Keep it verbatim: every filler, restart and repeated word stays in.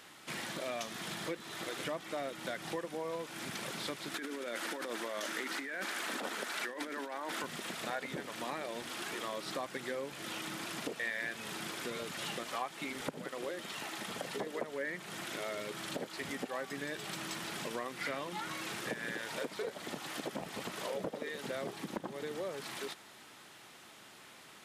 uh, put uh, drop that, that quart of oil, substituted with a quart of uh, A T S, drove it around for not even a mile, you know, stop and go, and the, the knocking went away. It went away. Uh, continued driving it around town, and that's it. Hopefully that was what it was. Just